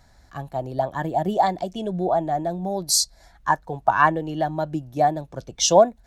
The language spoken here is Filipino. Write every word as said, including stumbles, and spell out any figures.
Ang kanilang ari-arian ay tinubuan na ng molds at kung paano nila mabigyan ng proteksyon